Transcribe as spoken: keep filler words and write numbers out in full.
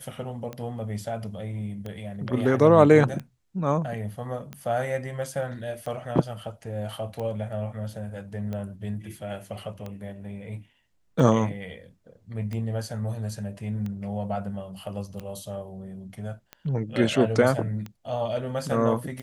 فاكرهم برضو هم بيساعدوا بأي ب- يعني بأي باللي حاجة يقدروا عليه. موجودة. اه. أيوة، فما فهي دي مثلا، فروحنا مثلا خدت خطوة اللي احنا رحنا مثلا اتقدمنا للبنت، ف- فالخطوة الجاية اللي هي ايه، اه. إيه، مديني مثلا مهلة سنتين، ان هو بعد ما نخلص دراسة و- وكده. الجيش قالوا وبتاع. مثلا اه قالوا مثلا لو اه. في